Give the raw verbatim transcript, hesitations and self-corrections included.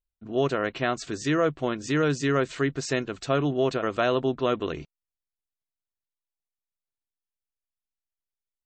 water accounts for zero point zero zero three percent of total water available globally.